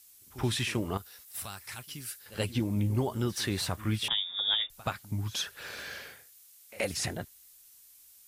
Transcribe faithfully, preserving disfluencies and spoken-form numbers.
positioner fra Kharkiv-regionen i nord ned til Zaporizhzhia, Bakhmut. Alexander,